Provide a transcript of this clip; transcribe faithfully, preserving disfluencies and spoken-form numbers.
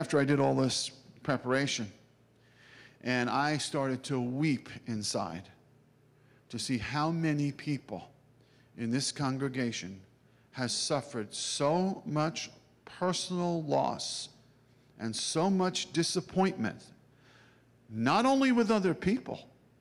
after I did all this preparation, and I started to weep inside to see how many people in this congregation has suffered so much personal loss and so much disappointment, not only with other people,